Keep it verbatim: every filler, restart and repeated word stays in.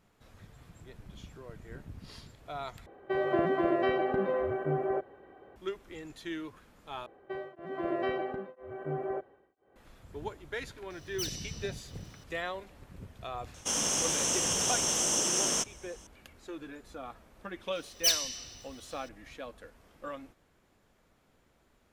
Getting destroyed here. Uh, loop into, uh, but what you basically want to do is keep this down. Uh, when it gets tight, you want to keep it so that it's uh, pretty close down on the side of your shelter, or on